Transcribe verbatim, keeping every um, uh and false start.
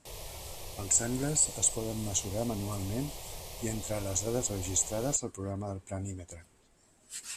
Els angles es poden mesurar manualment i entrar les dades registrades al programa del planímetre.